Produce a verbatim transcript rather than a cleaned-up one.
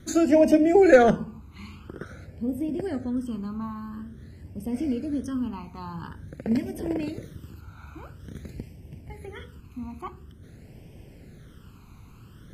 事情完全没有了。投资一定会有风险的嘛，我相信你一定可以赚回来的。你那么聪明，嗯，放心啊，我在。